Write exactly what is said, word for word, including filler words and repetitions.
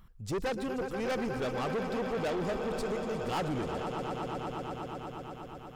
জেতার জন্য ক্রীড়াবিদরা মাদকদ্রব্য ব্যবহার করছে দেখলে গা জ্বলে যায়।